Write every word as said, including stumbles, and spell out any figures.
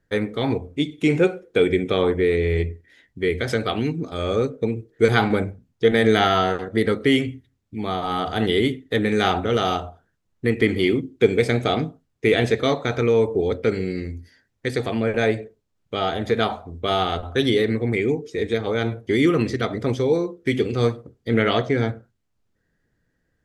em có một ít kiến thức tự tìm tòi về về các sản phẩm ở công, cửa hàng mình, cho nên là việc đầu tiên mà anh nghĩ em nên làm đó là nên tìm hiểu từng cái sản phẩm. Thì anh sẽ có catalog của từng cái sản phẩm ở đây, và em sẽ đọc, và cái gì em không hiểu thì em sẽ hỏi anh. Chủ yếu là mình sẽ đọc những thông số tiêu chuẩn thôi, em đã rõ chưa ha?